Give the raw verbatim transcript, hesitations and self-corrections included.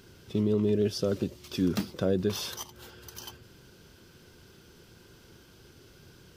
fifteen millimeter socket to tie this.